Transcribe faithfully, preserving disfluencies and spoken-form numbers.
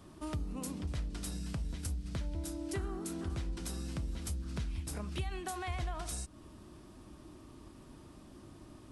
Tú, rompiéndome los